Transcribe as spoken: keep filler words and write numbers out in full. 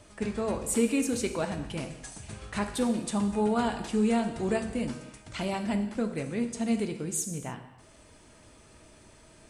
그리고 세계 소식과 함께 각종 정보와 교양, 오락 등 다양한 프로그램을 전해드리고 있습니다.